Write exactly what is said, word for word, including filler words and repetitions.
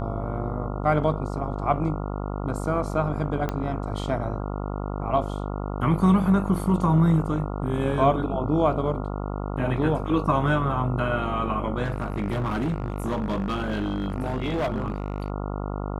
بتاع لي بطن الصراحه وتعبني. بس انا الصراحه بحب الاكل يعني بتاع الشارع ده، معرفش. يعني ممكن نروح ناكل فول وطعمية طيب؟ برضه موضوع ده برضه يعني كانت موضوع فول وطعمية من عند العربية بتاعت الجامعة دي، بتظبط بقى الطحين موضوع ده.